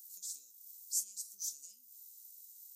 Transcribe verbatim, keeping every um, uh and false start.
Si és procedent,